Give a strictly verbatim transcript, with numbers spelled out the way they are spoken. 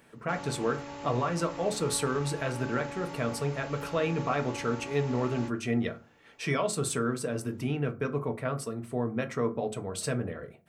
Practice work, Eliza also serves as the Director of Counseling at McLean Bible Church in Northern Virginia. She also serves as the Dean of Biblical Counseling for Metro Baltimore Seminary.